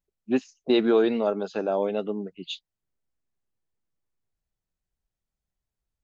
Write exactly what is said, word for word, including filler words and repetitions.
Risk diye bir oyun var mesela, oynadın mı hiç?